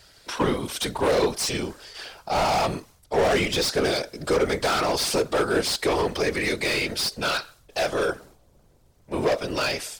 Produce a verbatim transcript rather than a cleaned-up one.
prove to grow to, um, or are you just going to go to McDonald's, flip burgers, go home, play video games, not ever move up in life?